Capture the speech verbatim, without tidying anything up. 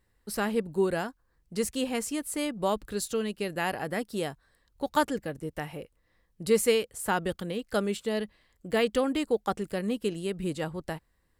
صاحب گورا، جس کی حیثیت سے باب کرسٹو نے کردار ادا کیا، کو قتل کر دیتا ہے، جسے سابق نے کمشنر گائیٹونڈے کو قتل کرنے کے لیے بھیجا ہوتا ہے۔